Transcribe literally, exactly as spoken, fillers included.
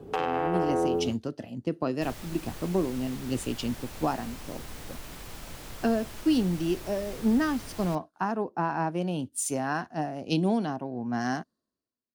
milleseicentotrenta e poi verrà pubblicato a Bologna nel milleseicentoquarantotto. Uh, quindi uh, nascono a, Ro- a, a Venezia uh, e non a Roma